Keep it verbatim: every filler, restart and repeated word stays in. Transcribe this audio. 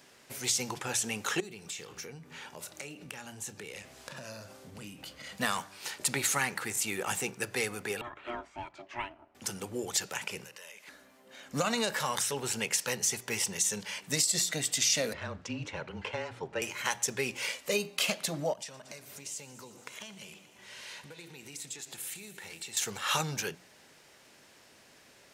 Every single person, including children, of eight gallons of beer per week. Now, to be frank with you, I think the beer would be a lot healthier to drink than the water back in the day. Running a castle was an expensive business, and this just goes to show how detailed and careful they had to be. They kept a watch on every single penny. Believe me, these are just a few pages from hundreds